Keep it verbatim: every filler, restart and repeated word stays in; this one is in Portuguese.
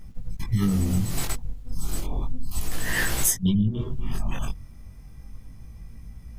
Hum, sim.